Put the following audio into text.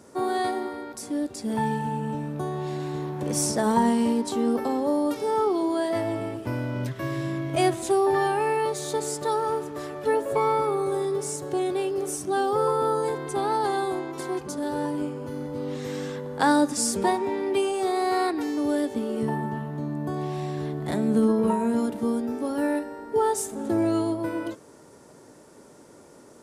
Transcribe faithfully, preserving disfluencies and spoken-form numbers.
Today, beside you all the way. If the world should stop revolving, spinning slowly down to die, I'll just spend the end with you, and the world won't work was through.